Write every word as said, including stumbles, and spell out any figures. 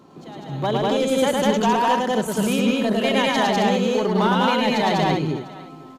बल्कि सर झुकाकर तस्लीम कर लेना चाहिए और मान लेना चाहिए।